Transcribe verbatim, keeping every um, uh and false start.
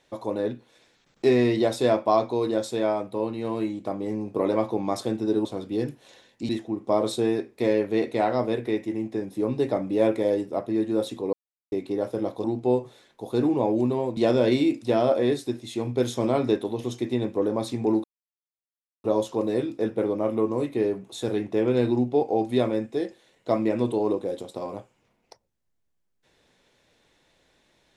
con él, eh, ya sea Paco, ya sea Antonio y también problemas con más gente de cosas bien y disculparse, que, ve, que haga ver que tiene intención de cambiar, que ha pedido ayuda psicológica, que quiere hacerlas con grupo, coger uno a uno, ya de ahí ya es decisión personal de todos los que tienen problemas involucrados con él, el perdonarlo o no y que se reintegre en el grupo, obviamente cambiando todo lo que ha hecho hasta ahora.